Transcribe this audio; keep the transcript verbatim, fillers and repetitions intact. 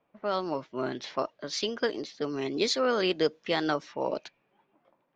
several movements for a single instrument, usually the pianoforte.